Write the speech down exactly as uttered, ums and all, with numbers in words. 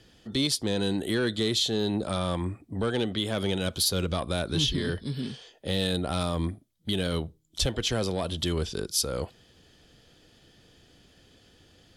beast, man, and irrigation. Um, we're going to be having an episode about that this mm-hmm, year. Mm-hmm. And, um, you know, temperature has a lot to do with it. So